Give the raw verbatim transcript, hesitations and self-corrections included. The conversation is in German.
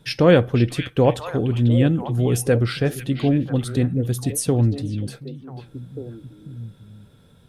Steuerpolitik dort koordinieren, wo es der Beschäftigung und den Investitionen dient.